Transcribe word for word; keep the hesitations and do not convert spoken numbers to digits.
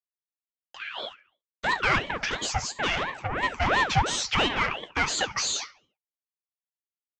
Iron pieces made from the Essex.